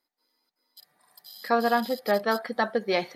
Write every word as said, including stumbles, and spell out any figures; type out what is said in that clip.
Cafodd yr anrhydedd fel cydnabyddiaeth